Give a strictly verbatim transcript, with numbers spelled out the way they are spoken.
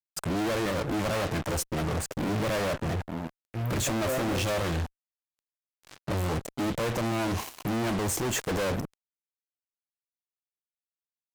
Невероятно, невероятная просто нагрузка, невероятная. Причем на фоне жары. Вот. И поэтому у меня был случай, когда